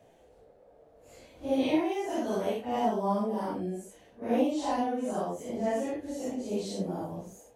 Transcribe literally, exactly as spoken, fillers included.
In areas of the lakebed along mountains, rain shadow results in desert precipitation levels.